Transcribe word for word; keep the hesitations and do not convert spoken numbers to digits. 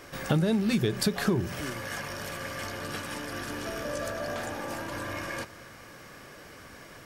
and then leave it to cool.